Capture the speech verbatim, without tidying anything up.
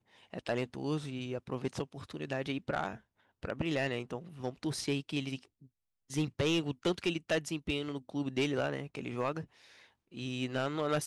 é talentoso e aproveita essa oportunidade aí pra, pra brilhar, né? Então vamos torcer aí que ele desempenhe o tanto que ele tá desempenhando no clube dele lá, né? Que ele joga. E na, na